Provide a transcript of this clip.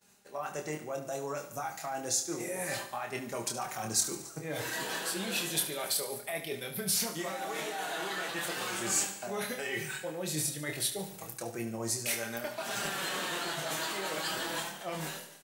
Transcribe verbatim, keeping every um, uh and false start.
like they did when they were at that kind of school. Yeah. I didn't go to that kind of school. Yeah. So you should just be like sort of egging them and stuff yeah, like that. Yeah, we, we make different noises. Uh, what noises did you make at school? Gobbing noises, I don't know. um,